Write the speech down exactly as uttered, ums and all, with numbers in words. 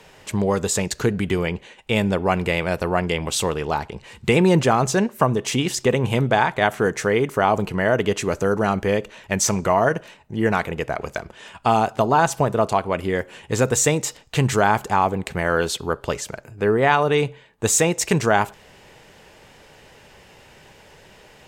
more the Saints could be doing in the run game, that the run game was sorely lacking. Damian Johnson from the Chiefs, getting him back after a trade for Alvin Kamara to get you a third round pick and some guard, you're not going to get that with them. Uh, the last point that I'll talk about here is that the Saints can draft Alvin Kamara's replacement. The reality, the Saints can draft